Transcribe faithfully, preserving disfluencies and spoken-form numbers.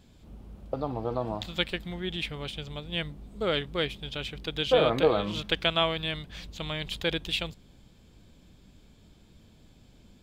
Wiadomo, wiadomo. To tak jak mówiliśmy właśnie, z, nie wiem, byłeś, byłeś w tym czasie wtedy, że, byłem, te, byłem. że te kanały, nie wiem, co mają cztery tysiące